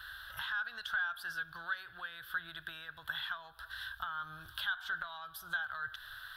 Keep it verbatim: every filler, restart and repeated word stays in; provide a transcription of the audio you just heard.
having the traps is a great way for you to be able to help um, capture dogs that are